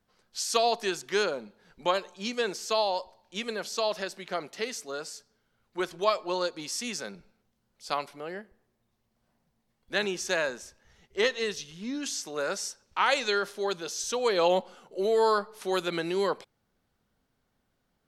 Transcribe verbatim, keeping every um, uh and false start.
Salt is good, but even salt, even if salt has become tasteless, with what will it be seasoned? Sound familiar? Then he says, it is useless either for the soil or for the manure.